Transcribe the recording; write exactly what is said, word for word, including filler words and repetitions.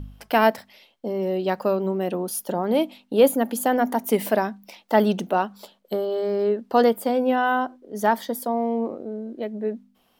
W kadr jako numeru strony jest napisana ta cyfra, ta liczba. Polecenia zawsze są jakby